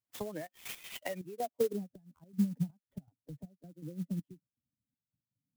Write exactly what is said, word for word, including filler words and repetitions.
vorne. Ähm, jeder Vogel hat seinen eigenen Charakter. Das heißt also, wenn ich ein Typ